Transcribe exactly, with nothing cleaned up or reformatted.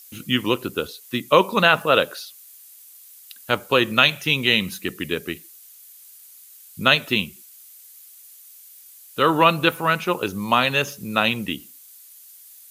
you've looked at this. The Oakland Athletics have played nineteen games, Skippy Dippy. nineteen. Their run differential is minus ninety.